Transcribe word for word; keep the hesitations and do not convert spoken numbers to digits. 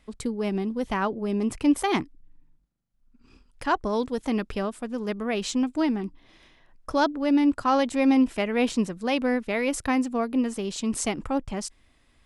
to women without women's consent, coupled with an appeal for the liberation of women. Club women, college women, federations of labor, various kinds of organizations sent protests